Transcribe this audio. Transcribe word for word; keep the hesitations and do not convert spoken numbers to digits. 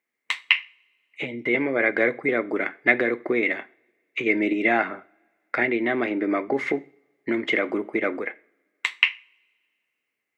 Ente y'amabara garikwiragura n'agarikwera eyemereire aha kandi eine amahembe magufu n'omukira gurikwiragura.